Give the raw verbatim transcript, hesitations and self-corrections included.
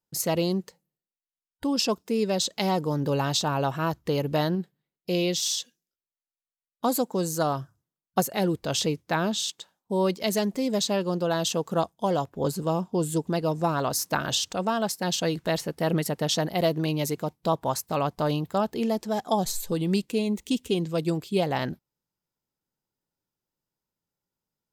szerint túl sok téves elgondolás áll a háttérben, és az okozza az elutasítást, hogy ezen téves elgondolásokra alapozva hozzuk meg a választást. A választásaink persze természetesen eredményezik a tapasztalatainkat, illetve azt, hogy miként, kiként vagyunk jelen.